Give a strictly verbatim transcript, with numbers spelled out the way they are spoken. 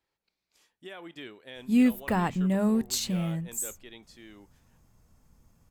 Yeah, we do. And you've you know, got no chance. End up getting to